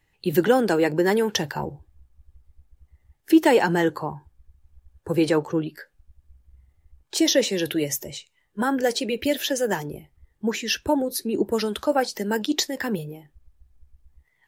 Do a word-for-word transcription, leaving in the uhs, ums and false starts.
i wyglądał, jakby na nią czekał. — Witaj, Amelko — powiedział królik. — Cieszę się, że tu jesteś. Mam dla ciebie pierwsze zadanie. Musisz pomóc mi uporządkować te magiczne kamienie.